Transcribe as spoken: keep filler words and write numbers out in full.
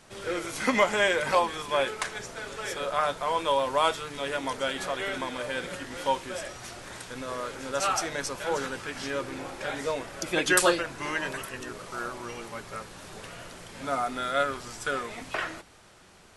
It was just in my head. I was just like, so I, I don't know, uh, Roger, you know, he had my back. He tried to get him out of my head and keep me focused. And uh, you know, that's what teammates are for. You know, they picked me up and kept me going. You feel like Have you, you ever been booed in, in your career really like that before? Nah, nah, that was just terrible.